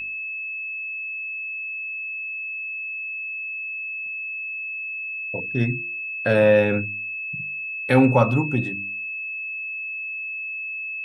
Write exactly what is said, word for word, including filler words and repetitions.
Ok. É, é um quadrúpede?